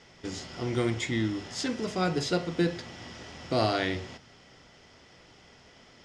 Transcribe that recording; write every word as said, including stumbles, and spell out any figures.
I'm going to simplify this up a bit by